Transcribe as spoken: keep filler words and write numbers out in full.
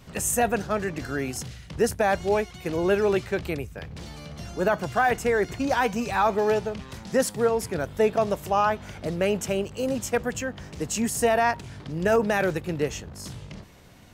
to seven hundred degrees, this bad boy can literally cook anything. With our proprietary P I D algorithm, this grill's gonna think on the fly and maintain any temperature that you set at, no matter the conditions.